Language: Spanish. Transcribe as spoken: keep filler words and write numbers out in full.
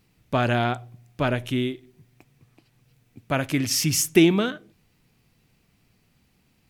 para, para, que, para que el sistema